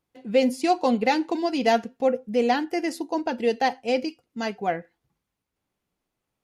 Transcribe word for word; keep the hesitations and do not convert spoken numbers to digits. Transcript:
Venció con gran comodidad por delante de su compatriota Eddie Maguire.